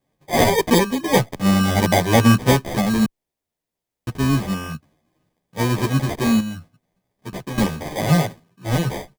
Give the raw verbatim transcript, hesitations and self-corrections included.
all opened the door, and I had about eleven folks signing papers, and it was an interesting experience.